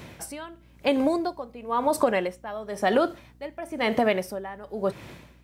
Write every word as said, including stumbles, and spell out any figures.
En Mundo continuamos con el estado de salud del presidente venezolano Hugo Chávez.